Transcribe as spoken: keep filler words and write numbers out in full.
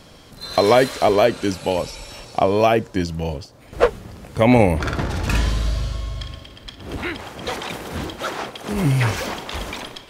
I like, I like this boss. I like this boss. Come on.